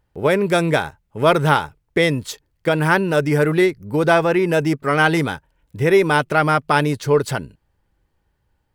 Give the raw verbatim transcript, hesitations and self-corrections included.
वैनगङ्गा, वर्धा, पेन्च, कन्हान नदीहरूले गोदावरी नदी प्रणालीमा धेरै मात्रामा पानी छोड्छन्।